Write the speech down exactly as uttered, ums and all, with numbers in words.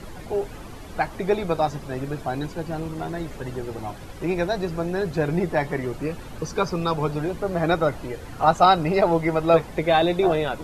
को प्रैक्टिकली बता सकते हैं कि भाई फाइनेंस का चैनल बनाना है, इस तरीके से बनाओ। लेकिन कहता है जिस बंदे ने जर्नी तय करी होती है उसका सुनना बहुत जरूरी है, तो मेहनत रखती है, आसान नहीं है वो कि मतलब प्रैक्टिकलिटी वहीं आती है।